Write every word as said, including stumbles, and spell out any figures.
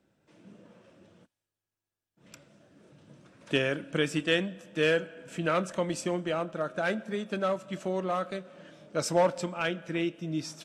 Der Präsident der Finanzkommission beantragt Eintreten auf die Vorlage. Das Wort zum Eintreten ist